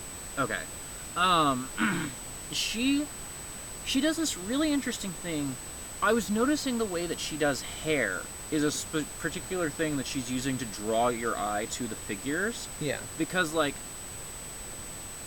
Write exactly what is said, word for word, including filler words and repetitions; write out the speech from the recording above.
Okay. Um, she, she does this really interesting thing. I was noticing the way that she does hair is a sp- particular thing that she's using to draw your eye to the figures. Yeah. Because, like,